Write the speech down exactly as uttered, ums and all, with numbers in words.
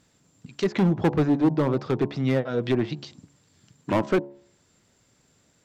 Qu'est-ce que vous proposez d'autre dans votre pépinière euh, biologique? Bah, en fait,